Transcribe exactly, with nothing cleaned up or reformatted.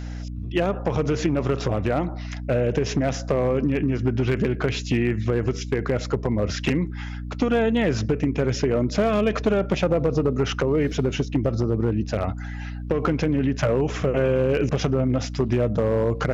Ja pochodzę z Inowrocławia. To jest miasto nie, niezbyt dużej wielkości w województwie kujawsko-pomorskim, które nie jest zbyt interesujące, ale które posiada bardzo dobre szkoły i przede wszystkim bardzo dobre licea. Po ukończeniu liceów poszedłem na studia do Krakowa.